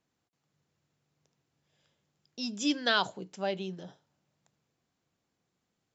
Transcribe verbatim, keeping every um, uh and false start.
иди нахуй тварина